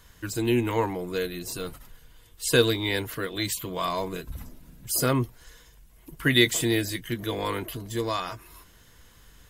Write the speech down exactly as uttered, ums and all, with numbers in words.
There's a new normal that is uh, settling in for at least a while, that some prediction is it could go on until July.